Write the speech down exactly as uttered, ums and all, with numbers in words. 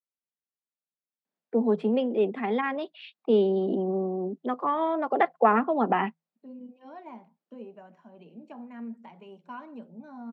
Từ Hồ Chí Minh đến Thái Lan ấy, thì nó có nó có đắt quá không hả bạn? Mình nhớ là tùy vào thời điểm trong năm, tại vì có những, ơ,